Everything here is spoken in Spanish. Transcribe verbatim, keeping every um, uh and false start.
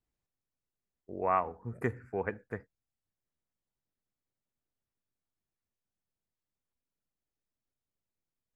Wow, qué fuerte.